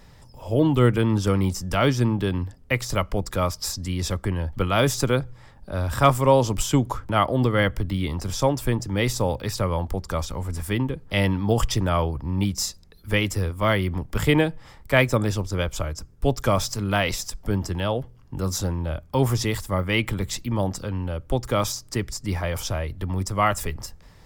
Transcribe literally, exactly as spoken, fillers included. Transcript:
honderden, zo niet duizenden extra podcasts die je zou kunnen beluisteren. Uh, ga vooral eens op zoek naar onderwerpen die je interessant vindt. Meestal is daar wel een podcast over te vinden. En mocht je nou niet weten waar je moet beginnen, kijk dan eens op de website podcastlijst punt n l. Dat is een uh, overzicht waar wekelijks iemand een uh, podcast tipt die hij of zij de moeite waard vindt.